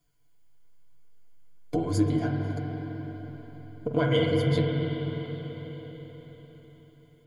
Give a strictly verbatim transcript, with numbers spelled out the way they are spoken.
不是地毯，外面也可以出现。